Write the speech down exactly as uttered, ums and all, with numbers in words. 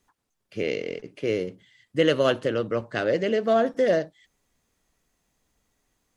che, che delle volte lo bloccava e delle volte